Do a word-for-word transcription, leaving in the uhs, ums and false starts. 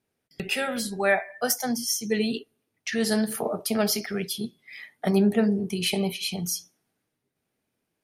The curves were ostensibly chosen for optimal security and implementation efficiency.